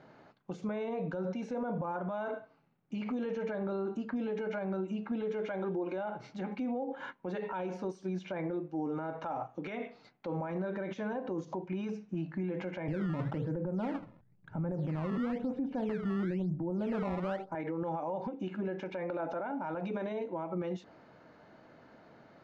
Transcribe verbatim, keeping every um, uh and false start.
उसमें गलती से मैं बार बार equilateral triangle equilateral triangle equilateral triangle बोल गया, जबकि वो मुझे आइसोसेलेस ट्रायंगल बोलना था। ओके, तो माइनर करेक्शन है, तो उसको प्लीज इक्विलेटरल ट्रायंगल मत कंसीडर करना। हाँ, मैंने बनाई थी आइसोसेलेस ट्रायंगल की, लेकिन बोलने में बार बार I don't know how equilateral triangle आता रहा। हालांकि मैंने वहां पे मेंशन